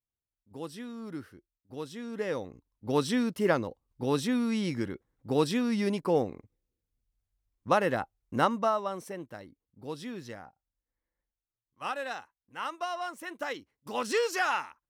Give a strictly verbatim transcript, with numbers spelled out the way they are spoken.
ゴジュウウルフ、ゴジュウレオン、ゴジュウティラノ、ゴジュウイーグル、ゴジュウユニコーン。我らナンバーワン戦隊ゴジュウジャー。我らナンバーワン戦隊ゴジュウジャー。